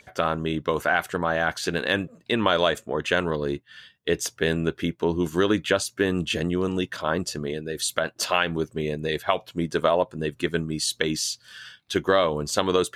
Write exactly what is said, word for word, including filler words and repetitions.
on me, both after my accident and in my life more generally. It's been the people who've really just been genuinely kind to me, and they've spent time with me, and they've helped me develop, and they've given me space to grow. And some of those